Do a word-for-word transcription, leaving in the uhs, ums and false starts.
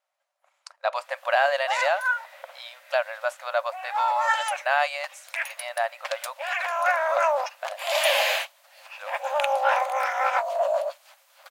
la postemporada de la N B A. Y claro, en el básquetbol aposté por los Nuggets, que tienen a Nikola Jokic.